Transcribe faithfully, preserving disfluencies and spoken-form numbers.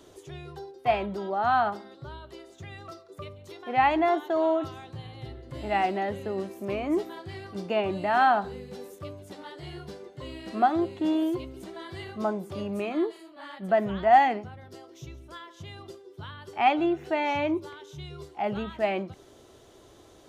तेंदुआ। Rhinoceros. Rhinoceros means gainda. Monkey. Monkey means bandar. Elephant. Elephant